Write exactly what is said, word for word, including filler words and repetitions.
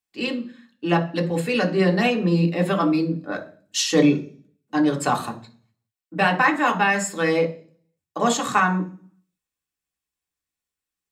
מתאים לפרופיל ה-די אן איי מעבר המין של הנרצחת. ב-אלפיים וארבע עשרה ראש אח"מ